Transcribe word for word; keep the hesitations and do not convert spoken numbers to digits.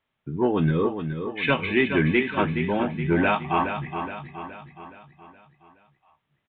Voronov, chargé de l'écrasement de l'A A.